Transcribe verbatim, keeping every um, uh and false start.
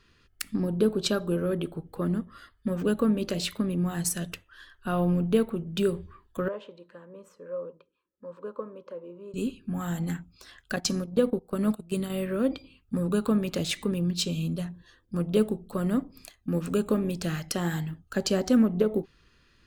mudde ku Kyaggwe Road ku kkono muvugeko mita kikumi mu asatu. Awo mudde ku ddyo ku Rashid Khamisi Road muvugeko mita bibiri mu ana. Kati mudde ku kkono ku Ginai Road muvugeko mita kikumi mu kyenda. Mudde ku kkono muvugeko mita ataano. Kati ate mudde ku